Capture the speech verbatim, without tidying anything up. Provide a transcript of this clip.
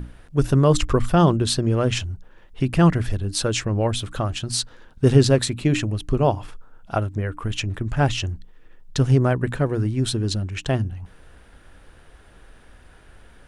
With the most profound dissimulation, he counterfeited such remorse of conscience that his execution was put off, out of mere Christian compassion, till he might recover the use of his understanding.